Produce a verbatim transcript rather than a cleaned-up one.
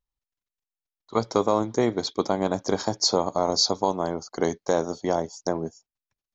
Dywedodd Elin Davies bod angen edrych eto ar y safonau wrth greu deddf iaith newydd.